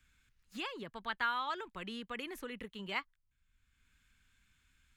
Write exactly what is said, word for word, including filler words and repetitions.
ஏன் எப்ப பார்த்தாலும் படி படின்னு சொல்லிட்டு இருக்கீங்க?